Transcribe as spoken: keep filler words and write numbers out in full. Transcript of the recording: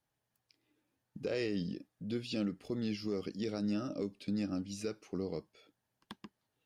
Daei devient le premier joueur iranien à obtenir un visa pour l'Europe.